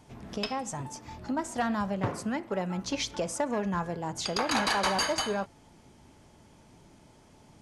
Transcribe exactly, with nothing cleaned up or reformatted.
Գերազանց։ Հիմա սրան ավելացնում ենք, ուրեմն ճիշտ կեսը, որն ավելացրել ենք, մոտավորապես յուրաքանչյուր